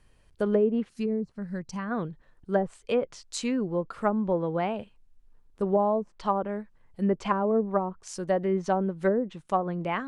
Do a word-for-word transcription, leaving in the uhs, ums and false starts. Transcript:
The lady fears for her town, lest it, too, will crumble away. The walls totter, and the tower rocks so that it is on the verge of falling down.